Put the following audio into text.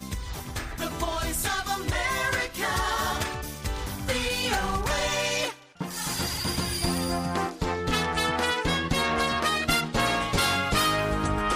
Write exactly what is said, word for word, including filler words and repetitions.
The Voice of America, V O A.